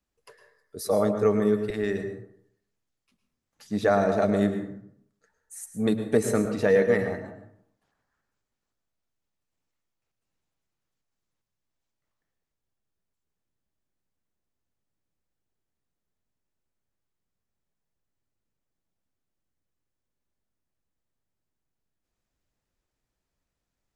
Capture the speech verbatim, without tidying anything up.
O pessoal entrou meio que, que já, já meio, meio pensando que já ia ganhar, né?